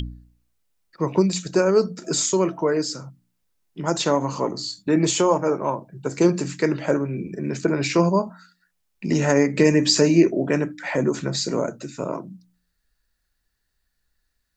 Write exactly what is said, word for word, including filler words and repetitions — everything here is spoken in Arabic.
ما كنتش بتعرض الصوره الكويسه، ما حدش يعرفها خالص. لان الشهره فعلا، اه انت اتكلمت في كلام حلو، ان إن فعلا الشهره ليها جانب سيء وجانب حلو في نفس الوقت. ف